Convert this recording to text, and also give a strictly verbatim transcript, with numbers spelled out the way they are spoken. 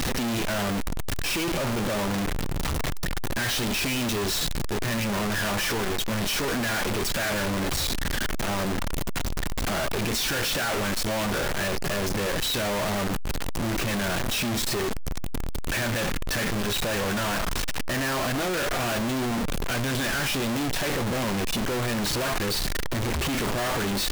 the um, shape of the bone actually changes depending on how short it is. When it's shortened out, it gets fatter, and when it's um, uh, it gets stretched out when it's longer, as, as there. So um, you can uh, choose to have that type of display or not. And now another uh, new, uh, there's an, actually a new type of bone. If you go ahead and select this and hit People Properties,